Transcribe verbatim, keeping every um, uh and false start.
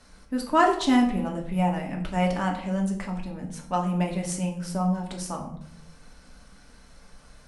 He was quite a champion on the piano and played Aunt Helen's accompaniments while he made her sing song after song.